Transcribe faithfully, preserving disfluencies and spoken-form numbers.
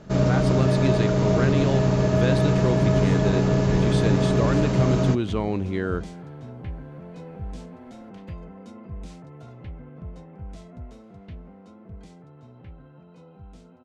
Vasilevsky is a perennial Vezina Trophy candidate. As you said, he's starting to come into his own here.